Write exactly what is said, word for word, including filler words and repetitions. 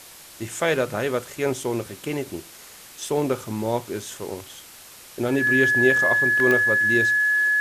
Die feit dat hy wat geen sonde geken het nie, sonde gemaak is vir ons. En dan Hebreërs negen agt-en-twintig wat lees,